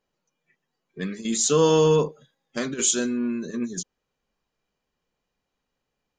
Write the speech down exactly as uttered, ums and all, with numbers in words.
When he saw Henderson in his